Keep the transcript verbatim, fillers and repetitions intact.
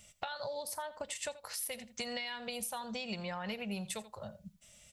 Ben Oğuzhan Koç'u çok sevip dinleyen bir insan değilim ya. Ne bileyim çok